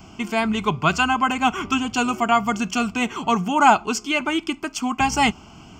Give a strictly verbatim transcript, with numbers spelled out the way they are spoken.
Family को बचाना पड़ेगा। तो चलो फटाफट से चलते हैं। और वो रहा उसकी यार भाई कितना छोटा सा है,